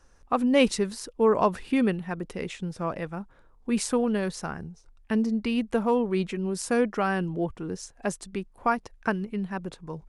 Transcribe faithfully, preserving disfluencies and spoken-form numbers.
Of natives or of human habitations, however, we saw no signs, and indeed the whole region was so dry and waterless as to be quite uninhabitable.